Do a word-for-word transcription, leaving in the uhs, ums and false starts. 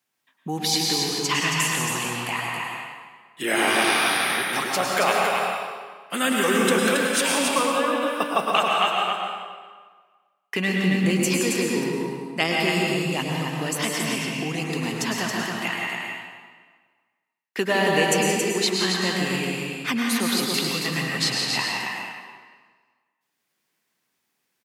몹시도 자랑스러워했다. 이야, 박 작가. 난 여름 작가는 처음 봤네요. 그는 내 책을 들고 날개에 있는 양념과 사진을 오랫동안 쳐다보았다. 그가 내 책을 보고 싶어 한다기에 하는 수 없이 들고 나간 것이었다.